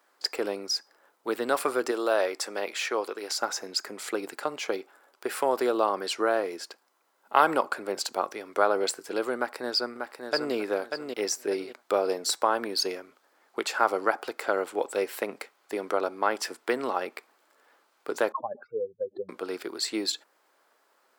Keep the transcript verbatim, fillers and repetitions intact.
killings, with enough of a delay to make sure that the assassins can flee the country before the alarm is raised. I'm not convinced about the Umbrella as the delivery mechanism, mechanism and neither mechanism. is the Berlin Spy Museum, which have a replica of what they think the Umbrella might have been like, but they're quite clear that they don't believe it was used.